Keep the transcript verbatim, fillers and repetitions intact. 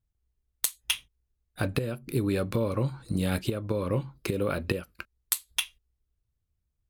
adek i wi aboro nyar ki aboro kelo adek.